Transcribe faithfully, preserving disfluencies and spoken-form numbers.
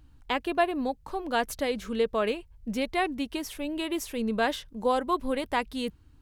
একেবারে মোক্ষম গাছটায় ঝুলে পড়ে, যেটার দিকে শ্রীঙ্গেরি শ্রীনিবাস গর্বভরে তাকিয়ে।